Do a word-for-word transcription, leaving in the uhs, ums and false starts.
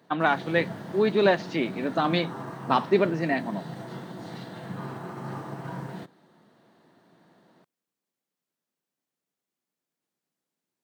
আমরা আসলে কই চলে আসছি? এটা তো আমি ভাবতেই পারতেছি না এখনো।